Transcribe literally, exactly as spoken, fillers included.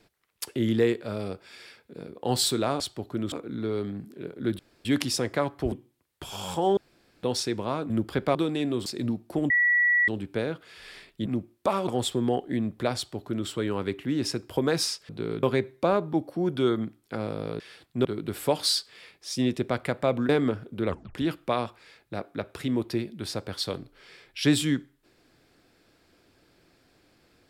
Et il est euh, en cela pour que nous le, le Dieu qui s'incarne pour prendre dans ses bras, nous prépare, donner nos et nous conduire du Père. Il nous parle en ce moment une place pour que nous soyons avec lui. Et cette promesse de, n'aurait pas beaucoup de, euh, de, de force s'il n'était pas capable même de l'accomplir par la, la primauté de sa personne. Jésus